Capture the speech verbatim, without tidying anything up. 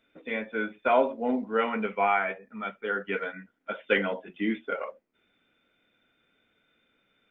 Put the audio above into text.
circumstances, cells won't grow and divide unless they are given a signal to do so.